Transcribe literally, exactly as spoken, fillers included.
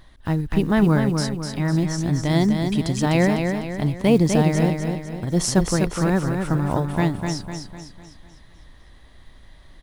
I repeat my words, Aramis, and then, if you desire it, and if they desire it, let us separate forever from our old friends.